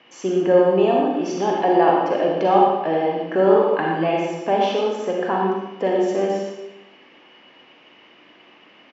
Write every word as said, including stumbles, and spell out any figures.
Single male is not allowed to adopt a girl unless special circumstances.